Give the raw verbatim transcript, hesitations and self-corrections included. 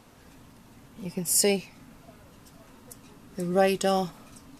You can see the radar